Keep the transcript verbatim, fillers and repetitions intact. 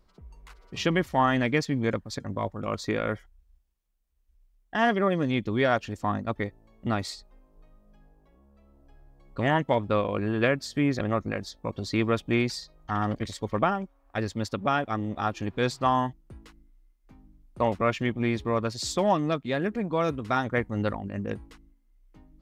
It should be fine. I guess we can get up a second buffer dots here. And we don't even need to. We are actually fine. Okay, nice. Come on, pop the leads, please. I mean, not leads. Pop the zebras, please. And let's just go for bank. I just missed the bank. I'm actually pissed now. Don't crush me, please, bro. This is so unlucky. I literally got at the bank right when the round ended.